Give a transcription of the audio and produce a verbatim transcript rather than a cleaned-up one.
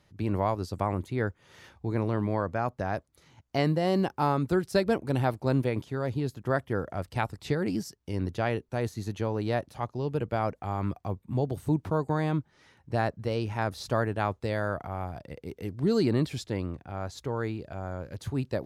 be involved as a volunteer. We're going to learn more about that. And then um, third segment, we're going to have Glenn Van Cura. He is the Director of Catholic Charities in the Diocese of Joliet. Talk a little bit about um, a mobile food program that they have started out there. Uh, it, it really an interesting uh, story, uh, a tweet that